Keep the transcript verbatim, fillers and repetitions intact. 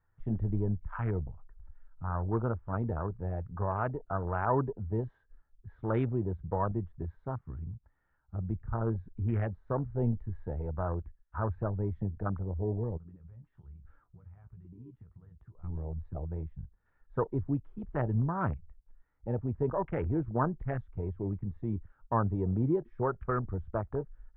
to the entire book. Uh, we're going to find out that God allowed this slavery, this bondage, this suffering, uh, because he had something to say about how salvation has come to the whole world. I mean, eventually, what happened in Egypt led to our own salvation. So if we keep that in mind, and if we think, okay, here's one test case where we can see on the immediate short-term perspective